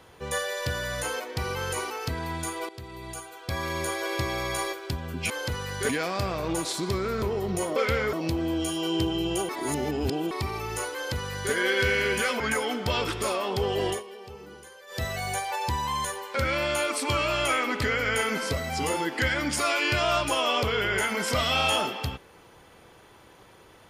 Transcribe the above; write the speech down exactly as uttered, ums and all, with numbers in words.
Dělalo svého malénu, ejam jom bachtalo, e cvenkenca, cvenkenca jamarenca.